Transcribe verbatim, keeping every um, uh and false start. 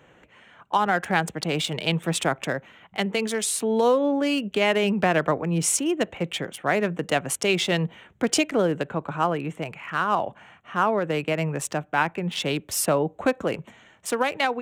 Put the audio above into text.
on our transportation infrastructure, and things are slowly getting better. But when you see the pictures, right, of the devastation, particularly the Coquihalla, you think, how? How are they getting this stuff back in shape so quickly? So right now, we